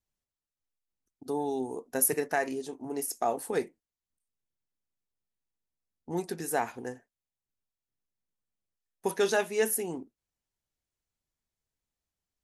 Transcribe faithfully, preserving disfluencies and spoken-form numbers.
do, da Secretaria de- Municipal. Foi muito bizarro, né? Porque eu já vi assim,